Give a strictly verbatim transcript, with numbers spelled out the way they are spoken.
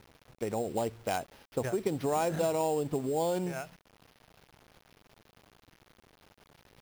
They don't like that. So yeah. if we can drive that all into one, yeah.